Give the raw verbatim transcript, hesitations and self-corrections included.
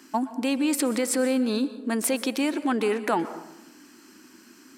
देवी चौदेश्वरीनि मोनसे गिदिर मन्दिर दं।